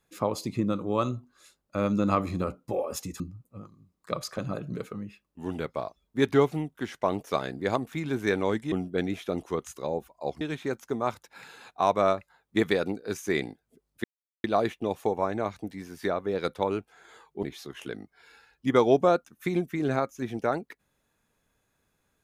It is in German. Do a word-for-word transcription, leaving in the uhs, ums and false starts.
Faustdick hinter den Ohren. Ähm, dann habe ich gedacht, boah, ist die tun. Ähm, gab es kein Halten mehr für mich. Wunderbar. Wir dürfen gespannt sein. Wir haben viele sehr neugierig und wenn nicht, dann kurz drauf auch schwierig jetzt gemacht. Aber wir werden es sehen. Vielleicht noch vor Weihnachten dieses Jahr wäre toll und nicht so schlimm. Lieber Robert, vielen, vielen herzlichen Dank.